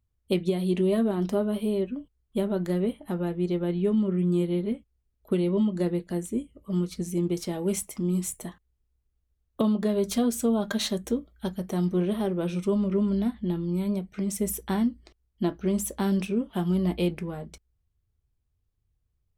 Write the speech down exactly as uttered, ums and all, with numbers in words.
ebyahirwe y'abantu abaheeru y'abagabe ababaire bari omu runyerere kureeba omugabekazi omu kizimbe kya Westminster. Omugabe Charles owaakashatu akatamburira aha rubaju rw'omurumuna na munyaanya Princess Anne na Prince Andrew hamwe na Edward.